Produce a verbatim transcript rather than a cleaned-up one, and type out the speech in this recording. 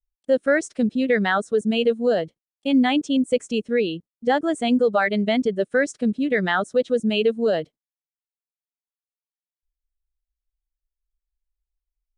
The first computer mouse was made of wood. In nineteen sixty-three, Douglas Engelbart invented the first computer mouse, which was made of wood.